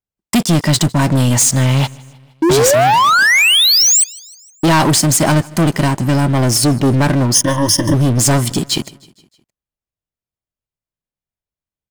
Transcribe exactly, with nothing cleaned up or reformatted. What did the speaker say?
Teď je každopádně jasné, že jsem... Já už jsem si ale tolikrát vylámala zuby marnou snahou se druhým zavděčit.